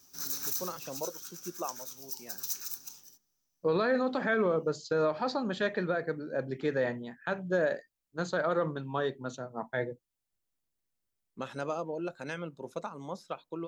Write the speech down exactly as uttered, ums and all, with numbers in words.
الميكروفون عشان برضه الصوت يطلع مظبوط يعني. والله نقطة حلوة، بس لو حصل مشاكل بقى قبل قبل كده، يعني حد ناس هيقرب من المايك مثلا أو حاجة. ما احنا بقى بقول لك هنعمل بروفات على المسرح، كل